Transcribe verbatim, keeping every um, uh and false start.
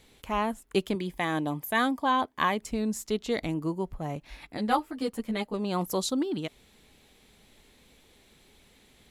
Cast. It can be found on SoundCloud, iTunes, Stitcher, and Google Play. And don't forget to connect with me on social media.